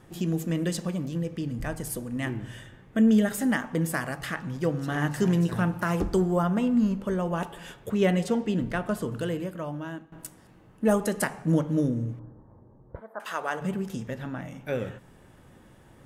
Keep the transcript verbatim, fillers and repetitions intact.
ทีมูฟเมนต์โดยเฉพาะอย่างยิ่งในปีหนึ่งเก้าเจ็ดศูนย์เนี่ยมันมีลักษณะเป็นสารัฐนิยมมากคือมันมีความตายตัวไม่มีพลวัตเคลียร์ในช่วงปีหนึ่งเก้าเก้าศูนย์ก็เลยเรียกร้องว่าเราจะจัดหมวดหมู่เพศสภาวะและเพศวิถีไปทำไมเออ